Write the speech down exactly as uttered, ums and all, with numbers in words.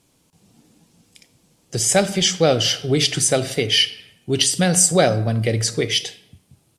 The selfish Welsh wish to sell fish, which smells well when getting squished.